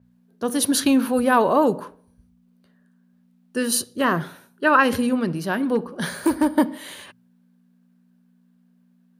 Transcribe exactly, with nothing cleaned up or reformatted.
Dat is misschien voor jou ook. Dus ja, jouw eigen Human Design boek.